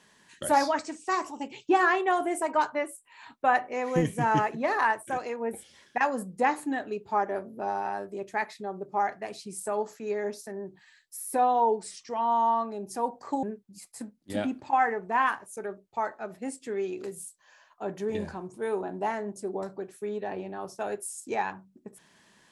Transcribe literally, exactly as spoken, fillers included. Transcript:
Nice. So I watched it fast. I was like, yeah, I know this. I got this. But it was, uh, yeah. So it was, that was definitely part of uh, the attraction of the part, that she's so fierce and so strong and so cool. To, to yeah. be part of that sort of part of history is a dream yeah. come through. And then to work with Frida, you know, so it's, yeah. It's,